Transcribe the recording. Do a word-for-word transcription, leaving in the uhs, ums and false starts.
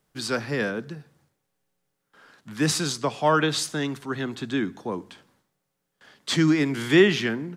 ahead, this is the hardest thing for him to do, quote, to envision